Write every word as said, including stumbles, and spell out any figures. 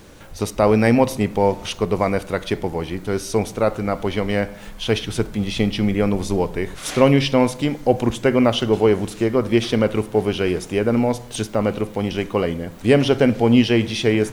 zostały najmocniej poszkodowane w trakcie powodzi. To jest, są straty na poziomie sześćset pięćdziesiąt milionów złotych. W Stroniu Śląskim oprócz tego naszego wojewódzkiego dwieście metrów powyżej jest jeden most, trzysta metrów poniżej kolejny. Wiem, że ten poniżej dzisiaj jest